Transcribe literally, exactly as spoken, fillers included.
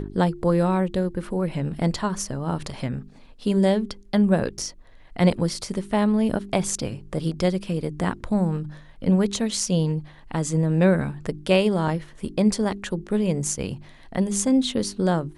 like Boiardo before him and Tasso after him, he lived and wrote, and it was to the family of Este that he dedicated that poem in which are seen, as in a mirror, the gay life, the intellectual brilliancy, and the sensuous love